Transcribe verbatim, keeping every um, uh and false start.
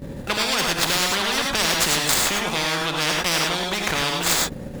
animal if it is not really impacted too hard when that animal becomes